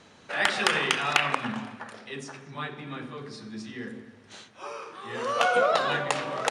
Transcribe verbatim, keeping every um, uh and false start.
Actually, um, it might be my focus of this year. Yeah.